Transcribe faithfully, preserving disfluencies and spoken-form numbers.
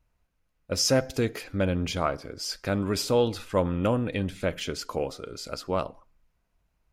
Aseptic meningitis can result from non-infectious causes as well.